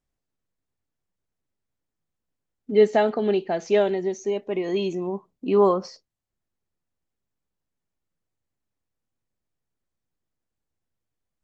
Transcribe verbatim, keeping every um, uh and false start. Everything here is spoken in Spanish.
Yo estaba en comunicaciones, yo estudié periodismo. ¿Y vos?